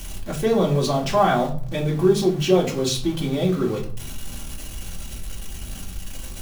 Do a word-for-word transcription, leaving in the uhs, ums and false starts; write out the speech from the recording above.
A felon was on trial, and the grizzled judge was speaking angrily.